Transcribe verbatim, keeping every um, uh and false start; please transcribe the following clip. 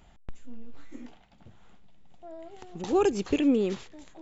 в городе Перми